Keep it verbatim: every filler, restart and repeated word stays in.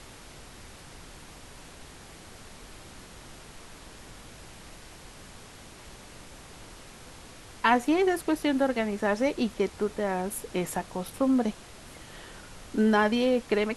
Así es, es cuestión de organizarse y que tú te hagas esa costumbre. Nadie, créeme